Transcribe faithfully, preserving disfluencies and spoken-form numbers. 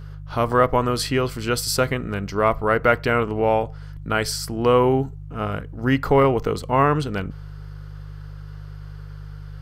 hover up on those heels for just a second, and then drop right back down to the wall. Nice slow uh, recoil with those arms, and then